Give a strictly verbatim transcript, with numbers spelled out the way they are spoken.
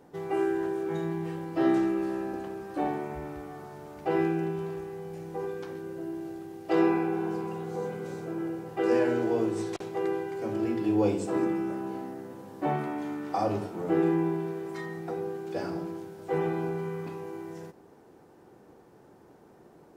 There was completely wasted, out of work, down.